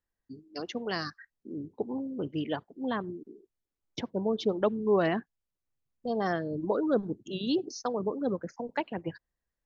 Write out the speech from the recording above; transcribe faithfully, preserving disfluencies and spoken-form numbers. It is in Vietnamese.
Nói chung là ừ, cũng bởi vì là cũng làm trong cái môi trường đông người á, nên là mỗi người một ý, xong rồi mỗi người một cái phong cách làm việc